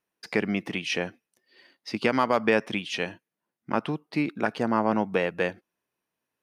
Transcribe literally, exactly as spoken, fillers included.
schermitrice. Si chiamava Beatrice, ma tutti la chiamavano Bebe.